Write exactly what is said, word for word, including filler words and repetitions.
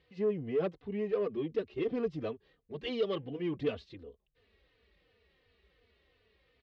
যে ওই মেয়াদ ফুরিয়ে যাওয়া দইটা খেয়ে ফেলেছিলাম, ওতেই আমার বমি উঠে আসছিল।